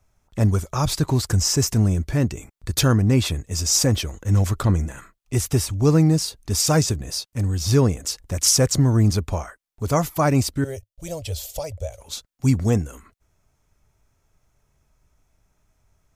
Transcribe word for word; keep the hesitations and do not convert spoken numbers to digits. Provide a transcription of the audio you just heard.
And with obstacles consistently impending, determination is essential in overcoming them. It's this willingness, decisiveness, and resilience that sets Marines apart. With our fighting spirit, we don't just fight battles, we win them.